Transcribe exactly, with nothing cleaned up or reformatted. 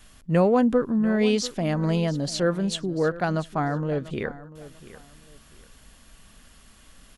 No one but Marie's family and the servants who work on the farm live here.